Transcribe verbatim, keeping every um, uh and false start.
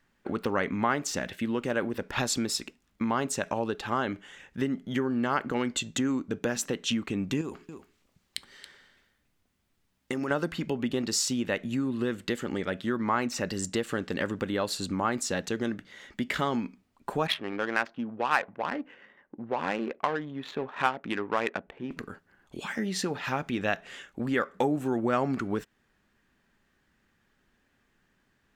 with the right mindset, if you look at it with a pessimistic mindset all the time, then you're not going to do the best that you can do. And when other people begin to see that you live differently, like your mindset is different than everybody else's mindset, they're going to become questioning. They're going to ask you, why? Why? Why are you so happy to write a paper? Why are you so happy that we are overwhelmed with